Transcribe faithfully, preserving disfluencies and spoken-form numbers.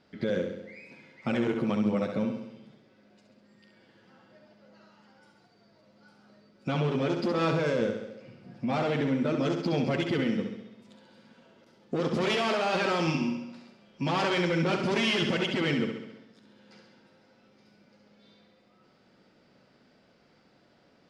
அனைவருக்கும் அன்பு வணக்கம். நாம் ஒரு மருத்துவராக மாற வேண்டும் என்றால் மருத்துவம் படிக்க வேண்டும். ஒரு பொறியாளராக நாம் மாற வேண்டும் என்றால் பொறியியல் படிக்க வேண்டும்.